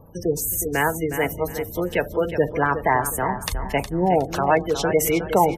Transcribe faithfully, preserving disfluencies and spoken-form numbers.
Tout aussi mal des infrastructures qu'il n'y a pas de plantation. Fait que nous, on travaille dessus d'essayer de comprendre.